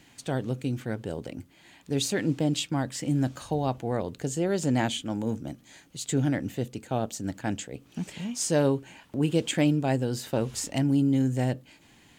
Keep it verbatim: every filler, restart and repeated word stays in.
start looking for a building. There's certain benchmarks in the co-op world because there is a national movement. There's two hundred fifty co-ops in the country. Okay. So we get trained by those folks, and we knew that